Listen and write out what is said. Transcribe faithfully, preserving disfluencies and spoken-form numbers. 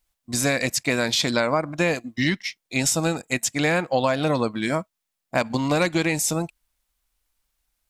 bize etki eden şeyler var. Bir de büyük insanın etkileyen olaylar olabiliyor. Ha, bunlara göre insanın